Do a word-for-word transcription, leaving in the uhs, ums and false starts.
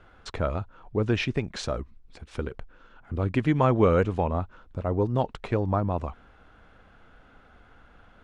"Ask her whether she thinks so," said Philip, "and I give you my word of honour that I will not kill my mother."